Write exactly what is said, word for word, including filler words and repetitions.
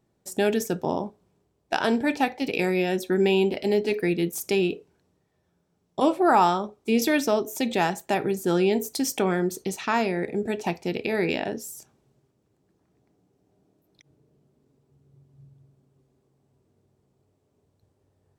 noticeable. The unprotected areas remained in a degraded state. Overall, these results suggest that resilience to storms is higher in protected areas.